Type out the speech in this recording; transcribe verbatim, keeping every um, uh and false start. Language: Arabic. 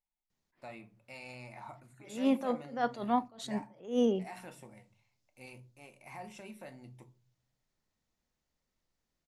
طيب آه ه- خليني شايفة طب كده من اتناقش، انت لا، ايه؟ آخر سؤال. آه آه هل شايفة إن التك...